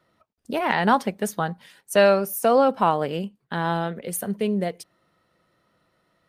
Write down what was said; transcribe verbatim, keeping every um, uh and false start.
Yeah, and I'll take this one. So solo poly um, is something that